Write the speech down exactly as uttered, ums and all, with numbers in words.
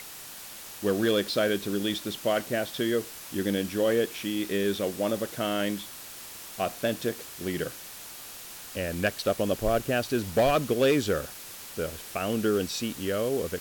We're really excited to release this podcast to you. You're going to enjoy it. She is a one-of-a-kind, authentic leader. And next up on the podcast is Bob Glazer, the founder and C E O of